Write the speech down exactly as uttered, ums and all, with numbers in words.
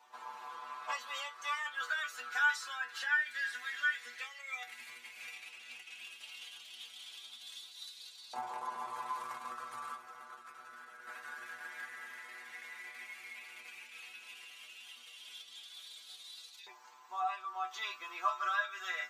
As we head down, you'll notice the coastline changes and we leave the dollar off. My, over my jig and he hovered over there.